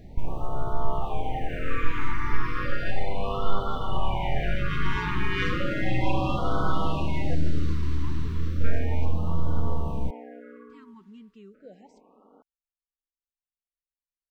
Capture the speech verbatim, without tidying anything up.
Theo một nghiên cứu của